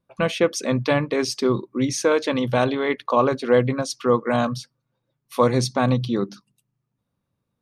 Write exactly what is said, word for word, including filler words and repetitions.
The partnership's intent is to research and evaluate college readiness programs for Hispanic youth.